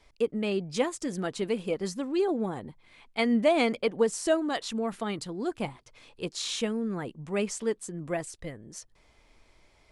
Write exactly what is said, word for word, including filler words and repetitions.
It made just as much of a hit as the real one. And then it was so much more fun to look at. It shone like bracelets and breastpins.